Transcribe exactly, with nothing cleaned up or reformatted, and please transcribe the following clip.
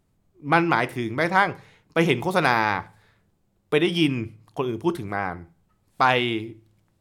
มันหมายถึงแม้กระทั่งไปเห็นโฆษณาไปได้ยินคนอื่นพูดถึงมันไป